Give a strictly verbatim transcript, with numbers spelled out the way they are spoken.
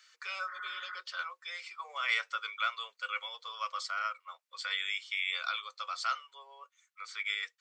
Cada terrible, ¿cachai? Nunca dije como, ay, ya está temblando, un terremoto va a pasar, no. O sea, yo dije, algo está pasando, no sé qué